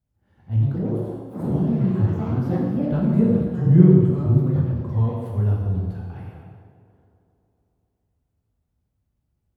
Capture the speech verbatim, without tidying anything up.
Eine große, freundliche Vase, dann wird nirgendwo ein Korb voller bunter Eier.